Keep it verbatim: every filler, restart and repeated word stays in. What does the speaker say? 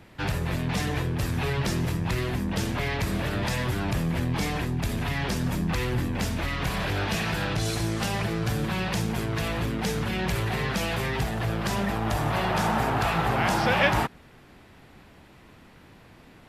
That's it.